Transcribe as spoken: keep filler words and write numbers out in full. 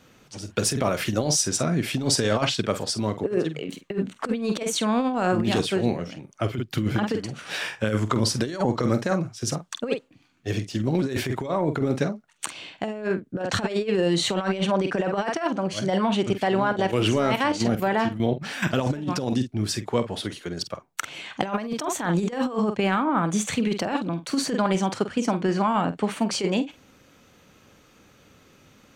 Vous êtes passé par la finance, c'est ça? Et finance et R H, c'est pas forcément incompatible. Euh, euh, communication, euh, communication, oui, un peu, ouais, un peu de tout. Un peu de tout. Euh, vous commencez d'ailleurs en com interne, c'est ça? Oui. Effectivement, vous avez fait quoi en com interne? Euh, bah, travailler euh, sur l'engagement des collaborateurs, donc ouais, finalement j'étais pas loin de la fonction R H. Voilà. Alors Manutan, dites-nous, c'est quoi pour ceux qui ne connaissent pas? Alors Manutan, c'est un leader européen, un distributeur, donc tout ce dont les entreprises ont besoin pour fonctionner.